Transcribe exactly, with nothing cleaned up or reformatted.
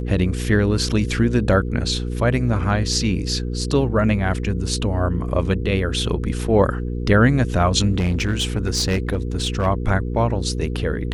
heading fearlessly through the darkness, fighting the high seas, still running after the storm of a day or so before, daring a thousand dangers for the sake of the straw-packed bottles they carried.